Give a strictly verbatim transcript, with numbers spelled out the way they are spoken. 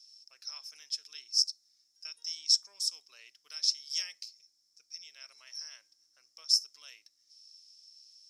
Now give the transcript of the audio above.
like half an inch at least, that the scroll saw blade would actually yank the pinion out of my hand and bust the blade.